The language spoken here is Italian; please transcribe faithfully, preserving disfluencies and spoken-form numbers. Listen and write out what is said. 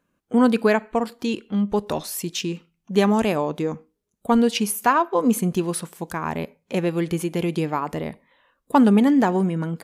uno di quei rapporti un po' tossici, di amore e odio. Quando ci stavo mi sentivo soffocare e avevo il desiderio di evadere. Quando me ne andavo mi mancava.